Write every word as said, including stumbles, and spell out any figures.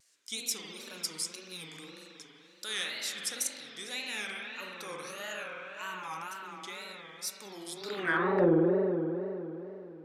Ti, co umí francouzsky, i nebudou mít. To je švýcarský designér, autor her a má na frontě spolu s Brunem